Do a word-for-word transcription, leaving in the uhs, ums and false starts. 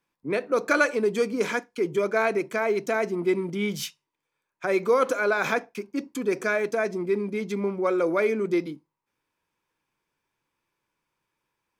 neɗɗo kala ina jogii hakke jogaade kayitaaji ngendiiji, hay gooto alaa hakke ittude kayitaaji ngendiiji mum walla waylude ɗi.